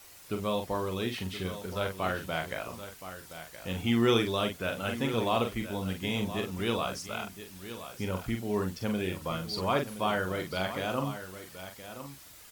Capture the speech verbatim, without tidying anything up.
develop our relationship as I fired back at him. And he really liked that. And I think a lot of people in the game didn't realize that. You know, people were intimidated by him. So I'd fire right back at him.